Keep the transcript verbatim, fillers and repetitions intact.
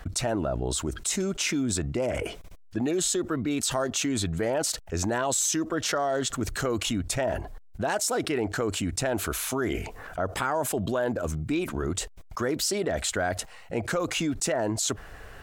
ten levels with two chews a day. The new SuperBeets Hard Chews Advanced is now supercharged with Co Q ten. That's like getting Co Q ten for free. Our powerful blend of beetroot, grapeseed extract, and Co Q ten